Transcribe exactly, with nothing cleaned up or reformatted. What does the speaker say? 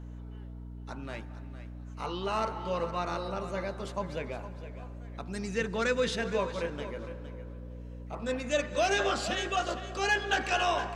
আর নাই। আল্লাহর দরবার, আল্লাহর জায়গা তো সব জায়গা। আপনি নিজের ঘরে বসে দোয়া করেন না কেন? আপনি নিজের ঘরে বসে ইবাদত করেন না কেন?